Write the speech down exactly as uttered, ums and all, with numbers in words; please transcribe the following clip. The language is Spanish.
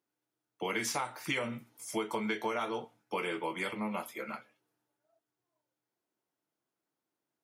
Por esa acción fue condecorado por el Gobierno Nacional.